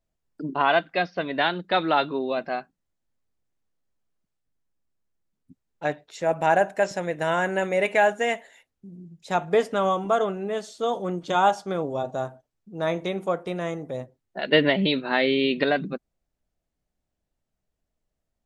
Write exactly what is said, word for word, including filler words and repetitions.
भारत का संविधान कब लागू हुआ था? अच्छा, भारत का संविधान मेरे ख्याल से छब्बीस नवंबर उन्नीस सौ उनचास में हुआ था, नाइनटीन फोर्टी नाइन पे। अरे नहीं भाई, गलत बता।